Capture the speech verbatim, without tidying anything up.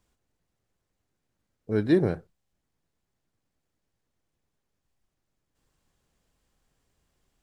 Öyle değil mi?